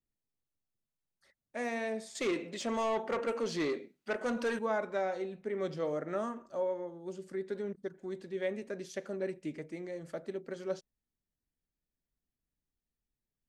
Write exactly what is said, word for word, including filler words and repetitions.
Eh, sì, diciamo proprio così. Per quanto riguarda il primo giorno, ho usufruito di un circuito di vendita di secondary ticketing, infatti l'ho preso la